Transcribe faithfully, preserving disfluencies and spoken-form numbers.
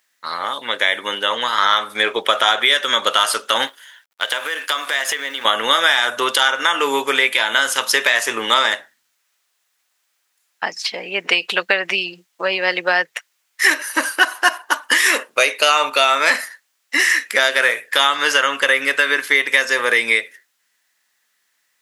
हाँ मैं गाइड बन जाऊंगा। हाँ मेरे को पता भी है तो मैं बता सकता हूँ। अच्छा फिर कम पैसे में नहीं मानूंगा मैं, दो चार ना लोगों को लेके आना, सबसे पैसे लूंगा मैं। अच्छा ये देख लो, कर दी वही वाली बात। भाई काम काम है, क्या करें, काम में शर्म करेंगे तो फिर पेट कैसे भरेंगे।